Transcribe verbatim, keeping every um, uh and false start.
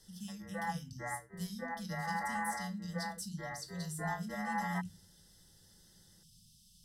Became a Candies. Then get a fifteen stem bunch of tulips for just nine ninety-nine.